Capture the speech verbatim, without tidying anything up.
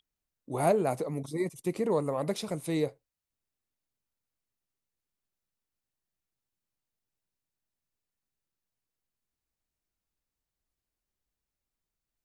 وهل هتبقى مجزيه تفتكر ولا ما عندكش خلفيه؟